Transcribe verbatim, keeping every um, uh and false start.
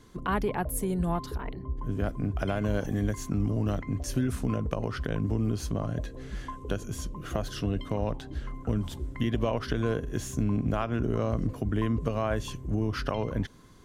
A D A C Nordrhein. Wir hatten alleine in den letzten Monaten zwölfhundert Baustellen bundesweit. Das ist fast schon Rekord. Und jede Baustelle ist ein Nadelöhr im Problembereich, wo Stau entsteht.